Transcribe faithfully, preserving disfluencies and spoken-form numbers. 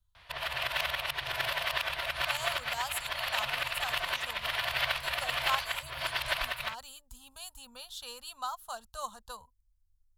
મેં ઉદાસીની લાગણી સાથે જોયું કે ગઈકાલે એક વૃદ્ધ ભિખારી ધીમે ધીમે શેરીમાં ફરતો હતો.